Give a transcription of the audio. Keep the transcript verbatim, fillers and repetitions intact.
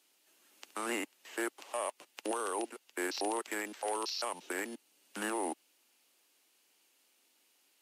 The hip-hop world is looking for something new.